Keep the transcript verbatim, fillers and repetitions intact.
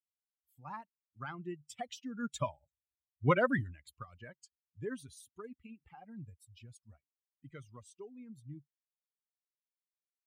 Flat, rounded, textured, or tall. Whatever your next project, there's a spray paint pattern that's just right. Because Rust-Oleum's new